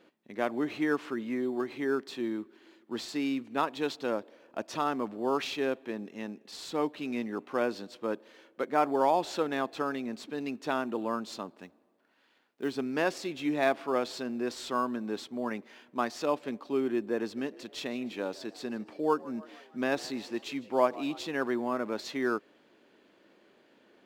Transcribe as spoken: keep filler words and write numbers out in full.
And God, we're here for you. We're here to receive not just a, a time of worship and, and soaking in your presence, but, but God, we're also now turning and spending time to learn something. There's a message you have for us in this sermon this morning, myself included, that is meant to change us. It's an important message that you've brought each and every one of us here.